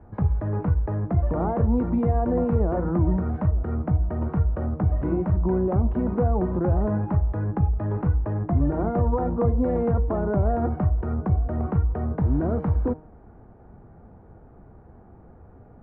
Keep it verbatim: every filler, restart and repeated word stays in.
Парни пьяные орут, здесь гулянки до утра. Новогодняя пора наступает.